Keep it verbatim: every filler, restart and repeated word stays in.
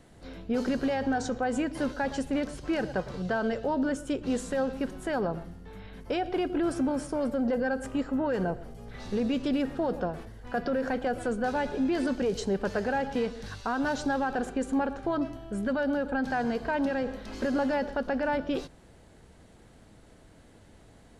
и укрепляет нашу позицию в качестве экспертов в данной области и селфи в целом. эф три плюс был создан для городских воинов, любителей фото, которые хотят создавать безупречные фотографии, а наш новаторский смартфон с двойной фронтальной камерой предлагает фотографии